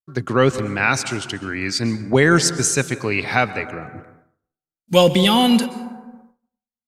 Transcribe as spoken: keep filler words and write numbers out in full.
the growth in master's degrees, and where specifically have they grown? Well, beyond